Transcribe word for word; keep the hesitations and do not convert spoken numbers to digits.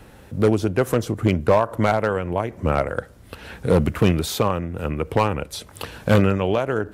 There was a difference between dark matter and light matter, uh, between the sun and the planets. And in a letter